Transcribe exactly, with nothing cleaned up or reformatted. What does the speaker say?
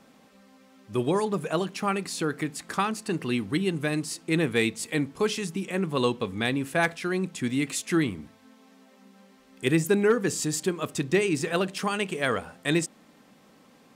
The world of electronic circuits constantly reinvents, innovates, and pushes the envelope of manufacturing to the extreme. It is the nervous system of today's electronic era and is